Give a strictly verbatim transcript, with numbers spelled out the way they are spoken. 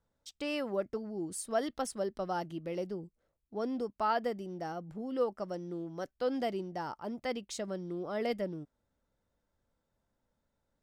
ಅಷ್ಟೇ ವಟುವು ಸ್ವಲ್ಪ ಸ್ವಲ್ಪವಾಗಿ ಬೆಳೆದು ಒಂದು ಪಾದದಿಂದ ಭೂಲೋಕವನ್ನೂ ಮತ್ತೊಂದರಿಂದ ಅಂತರಿಕ್ಷವನ್ನೂ ಅಳೆದನು.